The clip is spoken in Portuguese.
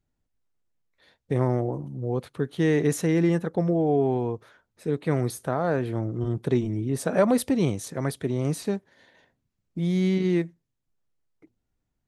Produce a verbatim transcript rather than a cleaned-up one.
Tem um, um outro, porque esse aí ele entra como, sei o que, um estágio, um, um trainee. Isso É uma experiência, é uma experiência. E